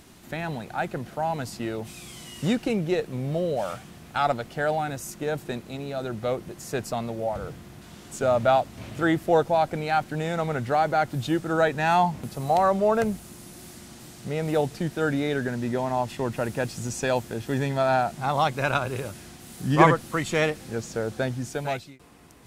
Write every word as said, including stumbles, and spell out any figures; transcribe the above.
Family, I can promise you, you can get more out of a Carolina skiff than any other boat that sits on the water. It's uh, about three, four o'clock in the afternoon. I'm gonna drive back to Jupiter right now. Tomorrow morning, me and the old two thirty-eight are gonna be going offshore to try to catch us a sailfish. What do you think about that? I like that idea. You Robert, gonna... appreciate it. Yes, sir. Thank you so much.